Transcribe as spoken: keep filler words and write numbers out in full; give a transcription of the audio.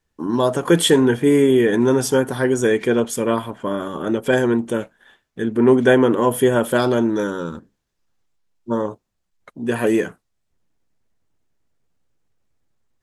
ما اعتقدش ان في ان انا سمعت حاجة زي كده بصراحة. فانا فاهم انت، البنوك دايما اه فيها فعلا. اه آه، دي حقيقة.